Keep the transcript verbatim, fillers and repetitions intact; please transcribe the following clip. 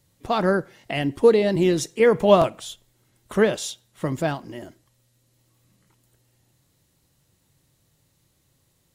putter and put in his earplugs. Chris from Fountain Inn.